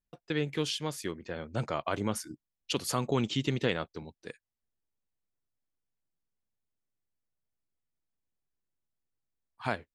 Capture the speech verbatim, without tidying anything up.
って勉強しますよみたいな、なんかあります？ちょっと参考に聞いてみたいなって思って。はい。